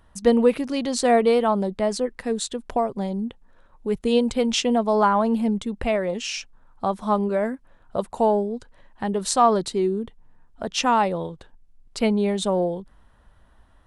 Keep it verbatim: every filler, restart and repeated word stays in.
has been wickedly deserted on the desert coast of Portland, with the intention of allowing him to perish, of hunger, of cold, and of solitude, a child, ten years old.